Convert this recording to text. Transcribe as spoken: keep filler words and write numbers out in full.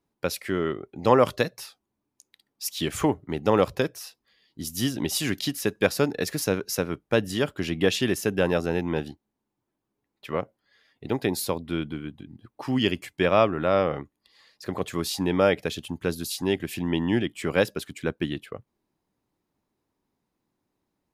Parce que dans leur tête, ce qui est faux, mais dans leur tête, ils se disent, mais si je quitte cette personne, est-ce que ça ne veut pas dire que j'ai gâché les sept dernières années de ma vie? Tu vois? Et donc, tu as une sorte de, de, de, de coup irrécupérable, là. Euh, c'est comme quand tu vas au cinéma et que tu achètes une place de ciné, que le film est nul et que tu restes parce que tu l'as payé, tu vois.